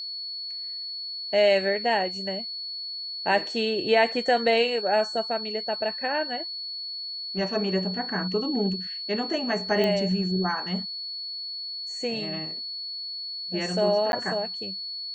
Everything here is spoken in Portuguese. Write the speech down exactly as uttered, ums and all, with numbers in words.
É verdade, né? Aqui e aqui também a sua família tá pra cá, né? Minha família tá pra cá, todo mundo. Eu não tenho mais parente É, vivo lá, né? sim, É, é vieram todos pra só cá. só aqui.